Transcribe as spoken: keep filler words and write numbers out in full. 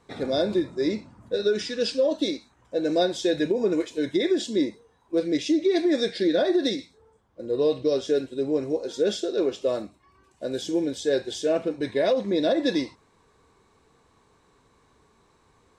commanded thee that thou shouldest not eat. And the man said, the woman which thou gavest me with me, she gave me of the tree, and I did eat. And the Lord God said unto the woman, what is this that thou hast done? And this woman said, the serpent beguiled me, and I did eat.